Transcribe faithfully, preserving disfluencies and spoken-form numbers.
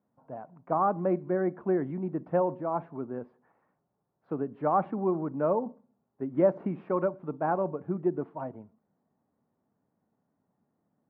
that. God made very clear, you need to tell Joshua this, so that Joshua would know that yes, he showed up for the battle, but who did the fighting?